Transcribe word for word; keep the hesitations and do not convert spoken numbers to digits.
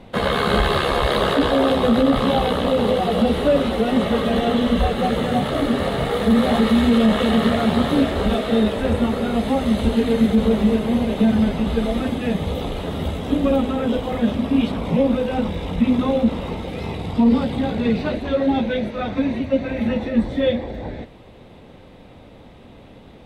Super aflare de parașutiști, vom vedea din nou formația de șase aeronave extra trei sute treizeci S C